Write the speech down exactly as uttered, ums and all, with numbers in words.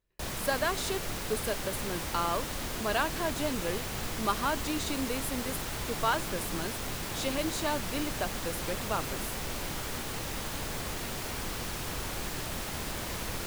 سداہ شتھ دُستتھس منٛز آو مراٹھا جنرل مہادجی شندے سنٛدِس حفاظتس منٛز شہنشاہ دِلہِ تختس پٮ۪ٹھ واپس۔